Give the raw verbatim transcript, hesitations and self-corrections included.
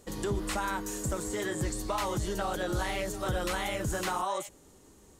Due time, some shit is exposed. You know the lanes for the lanes and the hoes.